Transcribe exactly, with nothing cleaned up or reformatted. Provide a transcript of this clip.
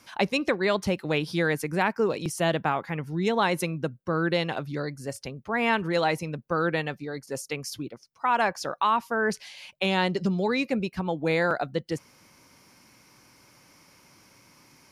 I think the real takeaway here is exactly what you said about kind of realizing the burden of your existing brand, realizing the burden of your existing suite of products or offers. And the more you can become aware of the dis-